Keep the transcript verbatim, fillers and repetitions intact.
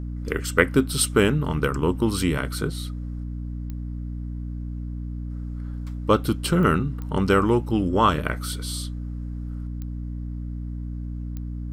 They're expected to spin on their local z-axis, but to turn on their local y-axis.